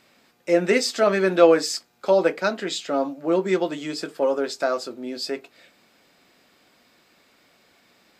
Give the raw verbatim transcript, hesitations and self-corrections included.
And this strum, even though it's called a country strum, we'll be able to use it for other styles of music.